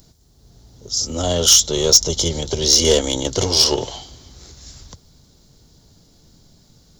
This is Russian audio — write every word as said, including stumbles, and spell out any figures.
Знаешь, что я с такими друзьями не дружу.